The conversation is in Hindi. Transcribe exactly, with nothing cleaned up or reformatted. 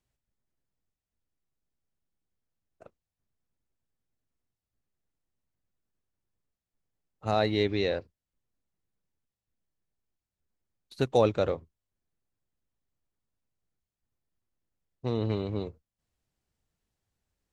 हाँ ये भी है। उससे कॉल करो। हम्म हम्म हम्म।